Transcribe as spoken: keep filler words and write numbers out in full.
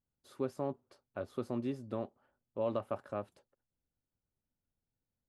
soixante à soixante-dix dans World of Warcraft.